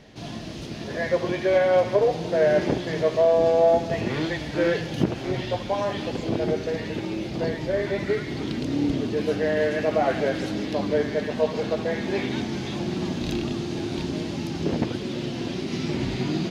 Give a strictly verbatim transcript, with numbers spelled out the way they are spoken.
We zijn nog een beetje voorop. Ik zie dat al denk ik zit de eerste paars met een P twee denk ik. We zitten weer naar buiten. Dus dan tweeëndertig op de P drie.